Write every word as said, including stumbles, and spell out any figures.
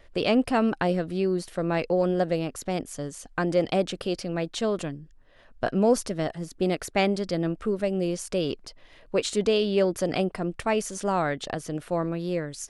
The income I have used for my own living expenses and in educating my children, but most of it has been expended in improving the estate, which today yields an income twice as large as in former years.